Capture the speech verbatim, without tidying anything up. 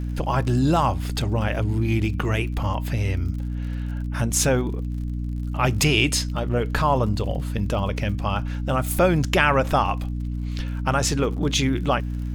thought I'd love to write a really great part for him. And so I did. I wrote Karlendorf in Dalek Empire. Then I phoned Gareth up and I said, look, would you like